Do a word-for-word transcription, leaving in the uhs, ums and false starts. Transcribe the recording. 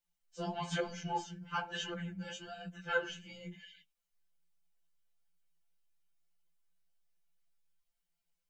زوجة شوف محدش ما بيحبهاش ما تفهمش فيه.